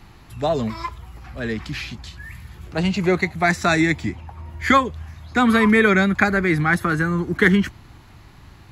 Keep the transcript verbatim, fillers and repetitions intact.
balão. Olha aí, que chique. Pra gente ver o que, que vai sair aqui. Show? Estamos aí melhorando cada vez mais, fazendo o que a gente